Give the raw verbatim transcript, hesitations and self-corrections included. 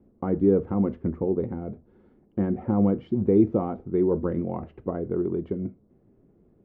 idea of how much control they had and how much they thought they were brainwashed by the religion.